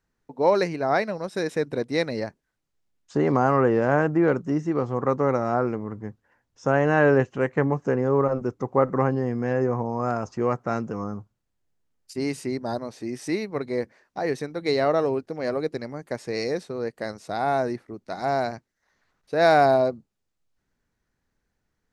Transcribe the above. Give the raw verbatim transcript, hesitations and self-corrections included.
goles y la vaina, uno se, se entretiene ya. Sí, mano, la idea es divertirse y pasar un rato agradable, porque esa vaina del estrés que hemos tenido durante estos cuatro años y medio, joda, ha sido bastante, mano. Sí, sí, mano, sí, sí, porque ah, yo siento que ya ahora lo último, ya lo que tenemos es que hacer eso, descansar, disfrutar. O sea,